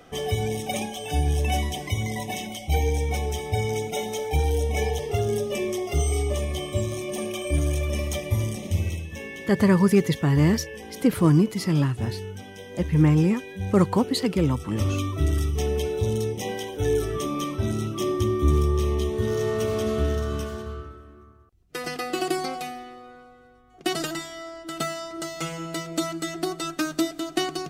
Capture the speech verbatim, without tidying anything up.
Τα τραγούδια της παρέας στη Φωνή της Ελλάδας. Επιμέλεια Προκόπης Αγγελόπουλος.